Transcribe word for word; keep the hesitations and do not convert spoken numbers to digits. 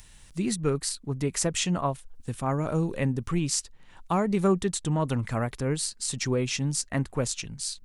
These books, with the exception of The Pharaoh and the Priest, are devoted to modern characters, situations, and questions.